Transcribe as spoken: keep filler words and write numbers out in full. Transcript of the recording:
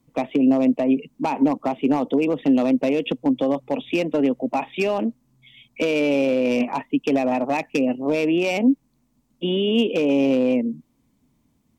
casi el noventa, bah, no, casi no, tuvimos el noventa y ocho punto dos por ciento de ocupación, eh, así que la verdad que re bien, y eh,